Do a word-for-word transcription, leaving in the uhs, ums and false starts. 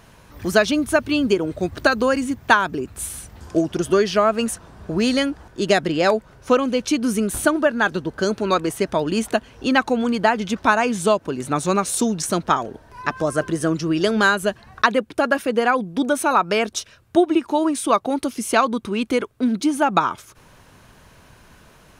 Os agentes apreenderam computadores e tablets. Outros dois jovens, William e Gabriel, foram detidos em São Bernardo do Campo, no A B C Paulista, e na comunidade de Paraisópolis, na zona sul de São Paulo. Após a prisão de William Maza, a deputada federal Duda Salabert publicou em sua conta oficial do Twitter um desabafo.